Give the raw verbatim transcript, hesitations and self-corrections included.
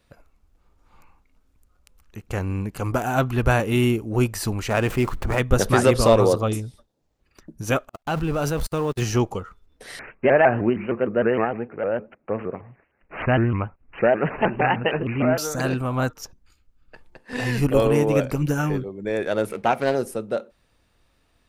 كان كان بقى قبل بقى ايه ويجز ومش عارف ايه، كنت بحب اسمع ايه بقى وانا صغير. زي قبل بقى زي ثروت الجوكر. يا لهوي الجوكر ده ليه معاه ذكريات قذرة. سلمى سلمى سلمى مات. ايوه الاغنيه دي كانت جامده قوي. الاغنيه انا انت عارف ان انا تصدق